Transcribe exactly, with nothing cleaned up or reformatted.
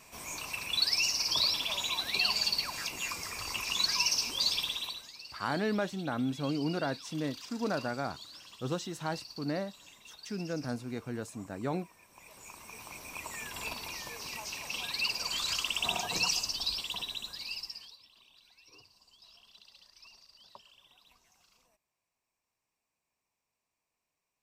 반을 마신 남성이 오늘 아침에 출근하다가 여섯 시 사십 분에 숙취운전 단속에 걸렸습니다. 영...